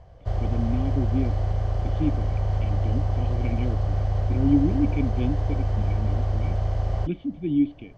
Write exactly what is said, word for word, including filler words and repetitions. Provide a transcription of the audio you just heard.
with a novel vehicle, a keyboard, and don't call it an aircraft. But are you really convinced that it's not an aircraft? Listen to the use case.